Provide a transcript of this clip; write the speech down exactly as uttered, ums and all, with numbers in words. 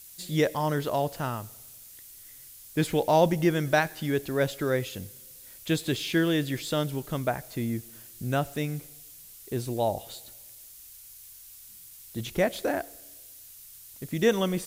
yet honors all time. This will all be given back to you at the restoration. Just as surely as your sons will come back to you, nothing is lost. Did you catch that? If you didn't, let me